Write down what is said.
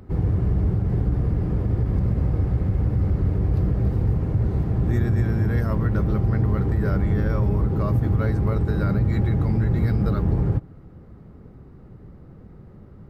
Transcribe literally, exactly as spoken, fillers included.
धीरे धीरे धीरे यहाँ पे डेवलपमेंट बढ़ती जा रही है और काफ़ी प्राइस बढ़ते जा रहे हैं गेटेड कम्युनिटी के अंदर। आपको